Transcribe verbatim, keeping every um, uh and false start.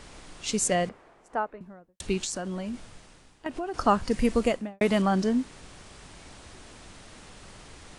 she said, stopping her other speech suddenly. At what o'clock do people get married in London?